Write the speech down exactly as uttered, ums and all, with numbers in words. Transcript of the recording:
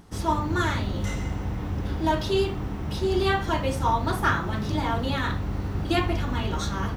ซ้อมใหม่แล้วที่พี่เรียกพลอยไปซ้อมเมื่อสามวันที่แล้วเนี่ยเรียกไปทำไมเหรอคะ